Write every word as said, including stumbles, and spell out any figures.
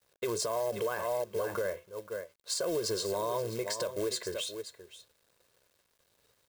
It was all black, all black no gray. No gray. So was his long, mixed-up whiskers.